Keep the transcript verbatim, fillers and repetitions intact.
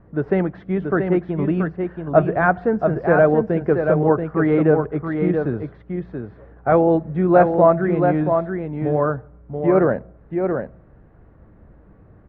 the same excuse for taking leave of absence. Instead, I will think of some more creative excuses. I will do less laundry and use more deodorant. Deodorant.